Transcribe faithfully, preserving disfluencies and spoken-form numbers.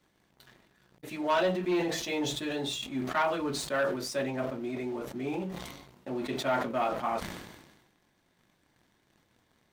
If you wanted to be an exchange student, you probably would start with setting up a meeting with me, and we could talk about possible